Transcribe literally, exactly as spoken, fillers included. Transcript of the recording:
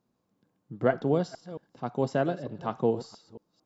Bratwurst Taco Salad and Tacos